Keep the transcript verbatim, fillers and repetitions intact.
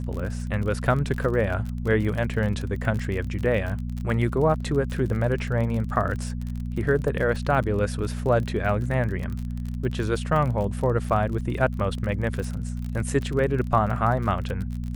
Decapolis, and was come to Caria, where you enter into the country of Judea, when you go up to it through the Mediterranean parts, he heard that Aristobulus was fled to Alexandrium, which is a stronghold fortified with the utmost magnificence, and situated upon a high mountain,